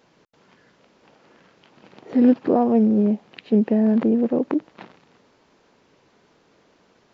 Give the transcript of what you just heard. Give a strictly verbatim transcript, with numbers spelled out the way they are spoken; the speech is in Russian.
салют плавание чемпионат европы